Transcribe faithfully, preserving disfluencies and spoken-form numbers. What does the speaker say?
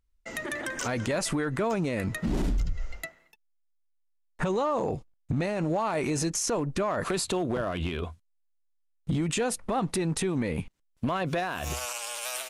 I guess we're going in. Hello? Man, why is it so dark? Crystal, where are you? You just bumped into me. My bad.